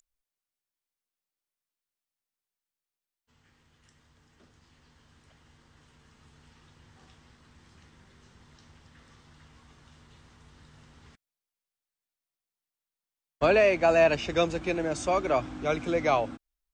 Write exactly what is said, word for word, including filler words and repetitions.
Olha aí, galera, chegamos aqui na minha sogra, ó, e olha que legal.